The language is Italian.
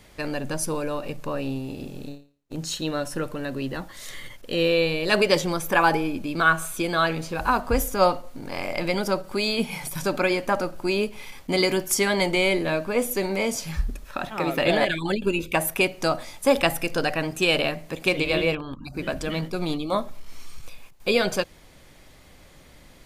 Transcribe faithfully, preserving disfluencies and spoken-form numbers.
andare da solo e poi in cima solo con la guida. E la guida ci mostrava dei, dei massi enormi, diceva: ah, questo è venuto qui, è stato proiettato qui nell'eruzione del... questo invece... Porca Ah, miseria, noi vabbè. eravamo lì con il caschetto, sai il caschetto da cantiere, perché devi avere Sì. un equipaggiamento minimo, e io a un certo